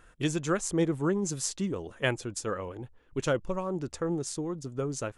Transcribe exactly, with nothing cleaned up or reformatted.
"It is a dress made of rings of steel," answered Sir Owen, "which I put on to turn the swords of those I